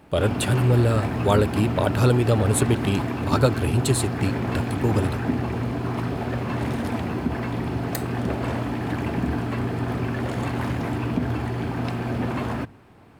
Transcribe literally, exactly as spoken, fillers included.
పరధ్యానం వల్ల వాళ్ళకి పాఠాల మీద మనసు పెట్టి బాగా గ్రహించే శక్తి తగ్గిపోగలదు.